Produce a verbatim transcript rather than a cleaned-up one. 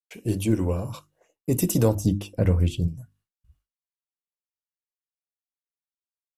et Dieulouard étaient identiques à l'origine.